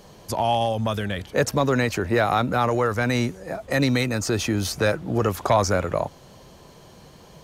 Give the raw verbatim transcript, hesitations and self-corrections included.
It's all Mother Nature. It's Mother Nature, yeah. I'm not aware of any, any maintenance issues that would have caused that at all.